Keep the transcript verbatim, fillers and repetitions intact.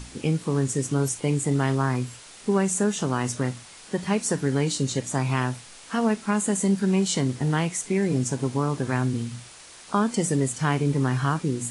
It influences most things in my life: who I socialize with, the types of relationships I have, how I process information, and my experience of the world around me. Autism is tied into my hobbies,